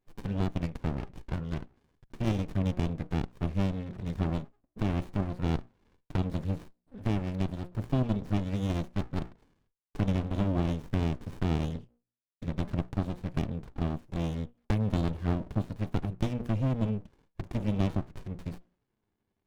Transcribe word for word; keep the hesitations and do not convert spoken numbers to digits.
living for it. And he really been the book for him and his whole various stories there, in terms of his varying levels of performance over the years, but that Finnegan was always there to say, you know, the kind of positive end of the angle and how positive that had been for him and given those opportunities